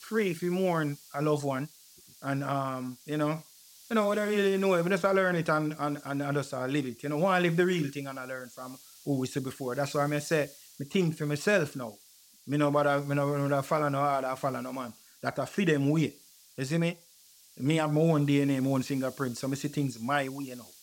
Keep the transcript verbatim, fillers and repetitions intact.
free if you mourn a loved one. And, um, you know, you know, we don't really know it. We just learn it and, and, and, and just uh, live it. You know, want to live the real thing and I learn from who we said before. That's why I say, I think for myself now. Me know about I no follow no other, I follow no man. That I feed them way. You see me? Me have my own D N A, my own fingerprint. So I see things my way now.